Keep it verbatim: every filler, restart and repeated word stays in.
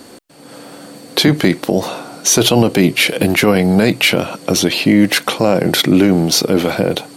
Two people sit on a beach enjoying nature as a huge cloud looms overhead.